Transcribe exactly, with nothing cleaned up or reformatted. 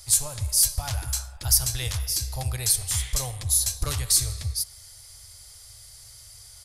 visuales para asambleas, congresos, proms, proyecciones.